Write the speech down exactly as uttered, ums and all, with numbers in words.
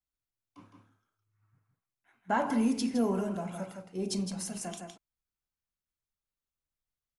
Баатар ээжийнхээ өрөөнд ороход ээж нь тусал залал.